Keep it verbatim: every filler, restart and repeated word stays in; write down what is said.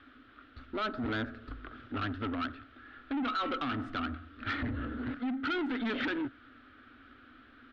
Line to the left, line to the right. And you've got Albert Einstein. You prove that you can